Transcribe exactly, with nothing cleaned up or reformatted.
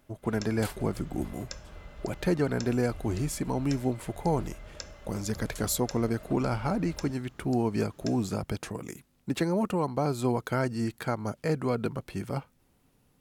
kunaendelea kuwa vigumu. Wateja wanaendelea kuhisi maumivu mfukoni, kuanzia katika soko la vyakula hadi kwenye vituo vya kuuza petroli. Ni changamoto ambazo wakaaji kama Edward Mapiva